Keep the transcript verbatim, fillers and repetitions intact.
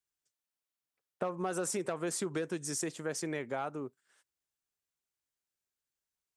Mas assim, talvez se o Bento dezesseis tivesse negado